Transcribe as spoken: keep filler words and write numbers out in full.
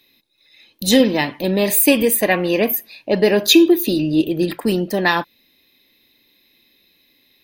Julian e Mercedes Ramírez ebbero cinque figli ed il quinto nato